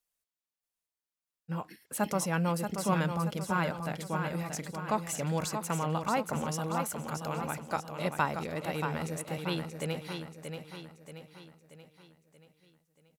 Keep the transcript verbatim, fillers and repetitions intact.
No, sä tosiaan nousit tosiaan Suomen nousit Pankin pääjohtajaksi vuonna yhdeksänkymmentäkaksi ja mursit samalla aikamoisen laskukaton, vaikka epäilijöitä ilmeisesti riitti.